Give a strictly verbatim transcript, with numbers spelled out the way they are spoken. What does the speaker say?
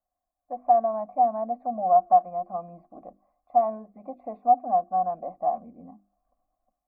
به سلامتی عملتون موفقیت آمیز بوده. چند روز دیگه چشماتون از منم بهتر می‌بینن.